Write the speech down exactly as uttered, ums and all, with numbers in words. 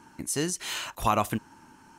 Quite often